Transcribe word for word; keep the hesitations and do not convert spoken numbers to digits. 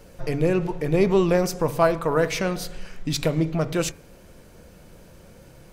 Enable, enable lens profile corrections, iskamik Mateos.